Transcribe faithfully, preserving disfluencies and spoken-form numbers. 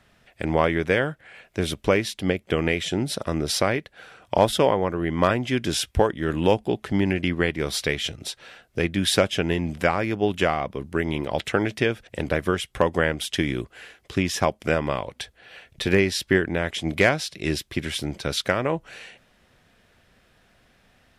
And while you're there, there's a place to make donations on the site. Also, I want to remind you to support your local community radio stations. They do such an invaluable job of bringing alternative and diverse programs to you. Please help them out. Today's Spirit in Action guest is Peterson Toscano.